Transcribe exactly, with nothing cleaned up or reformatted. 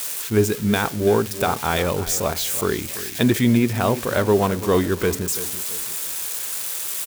Visit mattward.io slash free. And if you need help or ever want to grow your business